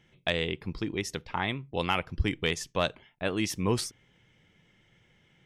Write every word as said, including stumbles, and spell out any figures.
a complete waste of time. Well, not a complete waste, but at least most